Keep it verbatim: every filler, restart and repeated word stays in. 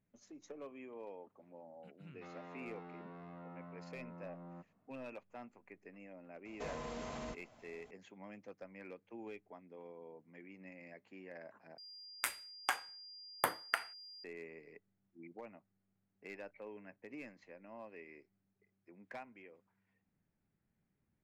Sí, yo lo vivo como un desafío que me presenta, uno de los tantos que he tenido en la vida. Este, en su momento también lo tuve cuando me vine aquí a... a de, y bueno, era toda una experiencia, ¿no? De, de un cambio